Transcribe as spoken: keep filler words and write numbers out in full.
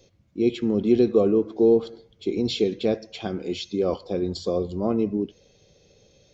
یک مدیر گالوپ گفت که این شرکت کم اشتیاقترین سازمانی بود